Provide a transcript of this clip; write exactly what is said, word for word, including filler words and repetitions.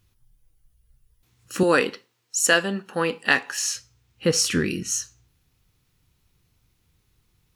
Void seven point x Histories.